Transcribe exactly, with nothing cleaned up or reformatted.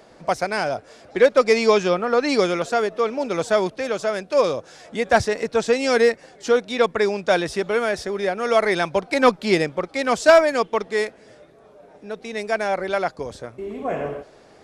No pasa nada. Pero esto que digo yo, no lo digo, yo lo sabe todo el mundo, lo sabe usted, lo saben todos. Y estas, estos señores, yo quiero preguntarles si el problema de seguridad no lo arreglan, ¿por qué no quieren? ¿Por qué no saben o porque no tienen ganas de arreglar las cosas? Y bueno.